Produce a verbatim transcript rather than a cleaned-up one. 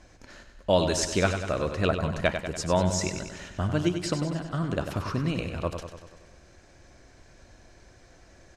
Alder skrattade åt hela kontraktets vansinne, men han var liksom många andra fascinerad av